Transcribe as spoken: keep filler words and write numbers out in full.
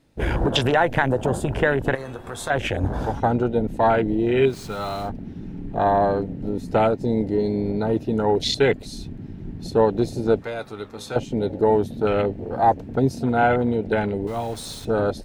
which is the icon that you'll see carried today in the procession. one hundred five years, uh, uh, starting in nineteen oh six. So this is a part of the procession that goes uh, up Princeton Avenue, then Wells uh,